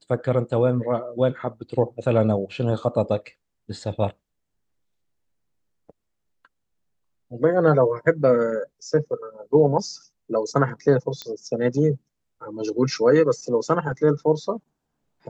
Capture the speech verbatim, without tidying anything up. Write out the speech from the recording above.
تفكر أنت وين را- وين حاب تروح مثلا، أو شنو هي خططك للسفر؟ والله أنا لو أحب أسافر جوه مصر، لو سنحت لي الفرصة السنة دي مشغول شوية، بس لو سنحت لي الفرصة